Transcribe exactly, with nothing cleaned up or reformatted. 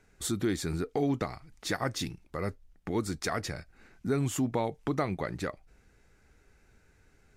是对婶婶殴打、夹紧，把她脖子夹起来，扔书包，不当管教。